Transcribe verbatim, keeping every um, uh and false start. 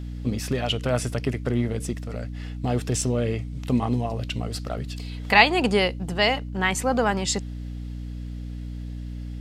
myslia, že to je asi taký tých prvých vecí, ktoré majú v tej svojej tom manuále, čo majú spraviť. V krajine, kde dve najsledovanejšie